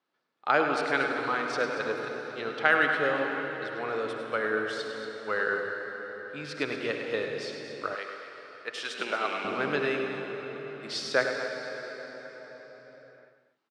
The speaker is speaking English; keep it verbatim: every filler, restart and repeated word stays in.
I was kind of in the mindset that if, you know, Tyreek Hill is one of those players where he's going to get his, right? It's just about limiting the second